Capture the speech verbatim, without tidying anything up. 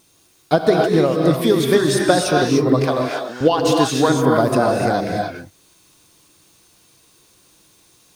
I think, you know, it feels very special to be able to kind of watch this run for Vitality happen.